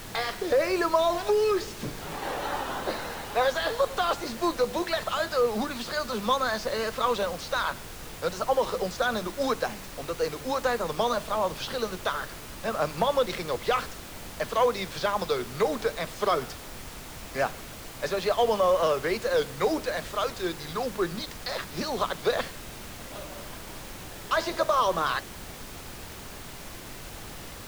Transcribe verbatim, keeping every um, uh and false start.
echt helemaal woest. Nou, dat is echt een fantastisch boek. Dat boek legt uit hoe de verschillen tussen mannen en vrouwen zijn ontstaan. Het is allemaal ontstaan in de oertijd. Omdat in de oertijd hadden mannen en vrouwen hadden verschillende taken. En mannen die gingen op jacht en vrouwen die verzamelden noten en fruit. Ja. En zoals je allemaal uh, weet, uh, noten en fruit uh, die lopen niet echt heel hard weg. Als je kabaal maakt.